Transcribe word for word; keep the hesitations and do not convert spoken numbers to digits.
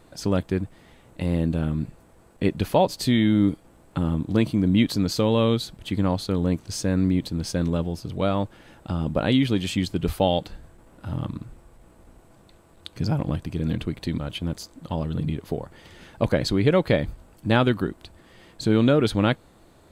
selected, and um, it defaults to um, linking the mutes and the solos, but you can also link the send mutes and the send levels as well. Uh, but I usually just use the default because um, I don't like to get in there and tweak too much, and that's all I really need it for. Okay, so we hit OK. Now they're grouped. So you'll notice when I